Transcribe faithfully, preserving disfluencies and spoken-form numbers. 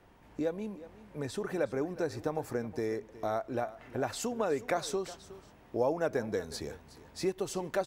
Y a mí me surge la pregunta de si estamos frente a la, la suma de casos o a una tendencia. Si estos son casos